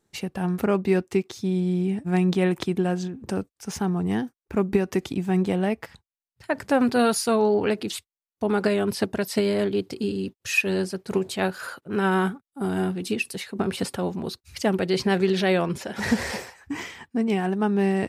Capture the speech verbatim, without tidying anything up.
się tam probiotyki, węgielki, dla to, to samo, nie? Probiotyk i węgielek. Tak, tam to są leki pomagające pracy jelit i przy zatruciach na, e, widzisz, coś chyba mi się stało w mózgu. Chciałam powiedzieć nawilżające. No nie, ale mamy